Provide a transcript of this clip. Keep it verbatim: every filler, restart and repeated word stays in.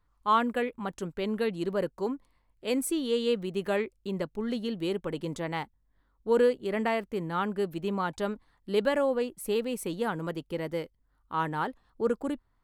ஆண்கள் மற்றும் பெண்கள் இருவருக்கும் என்.சி.ஏ.ஏ விதிகள் இந்த புள்ளியில் வேறுபடுகின்றன; ஒரு இரண்டாயிரத்து நான்கு விதி மாற்றம் லிபெரோவை சேவை செய்ய அனுமதிக்கிறது, ஆனால் ஒரு குறிப்.